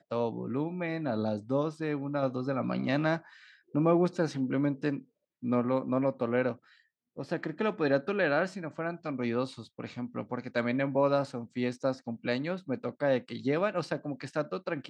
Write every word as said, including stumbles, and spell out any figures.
todo volumen, a las doce, una o dos de la mañana. No me gusta, simplemente no lo no lo tolero. O sea, creo que lo podría tolerar si no fueran tan ruidosos, por ejemplo, porque también en bodas o en fiestas, cumpleaños, me toca de que llevan, o sea, como que está todo tranquilo